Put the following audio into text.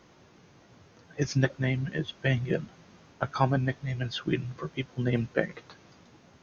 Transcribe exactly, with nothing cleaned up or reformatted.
His nickname is "Bengen", a common nickname in Sweden for people named Bengt.